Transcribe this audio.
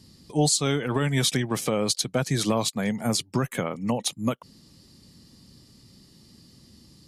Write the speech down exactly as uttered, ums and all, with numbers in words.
Also erroneously refers to Betty's last name as Bricker, not Mc...